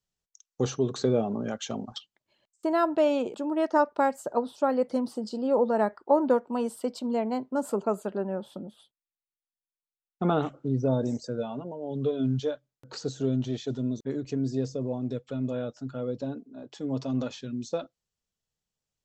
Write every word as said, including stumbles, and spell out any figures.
Hoş bulduk Seda Hanım, iyi akşamlar. Sinan Bey, Cumhuriyet Halk Partisi Avustralya temsilciliği olarak on dört Mayıs seçimlerine nasıl hazırlanıyorsunuz? Hemen izah edeyim Seda Hanım ama ondan önce kısa süre önce yaşadığımız ve ülkemizi yasa boğan depremde hayatını kaybeden tüm vatandaşlarımıza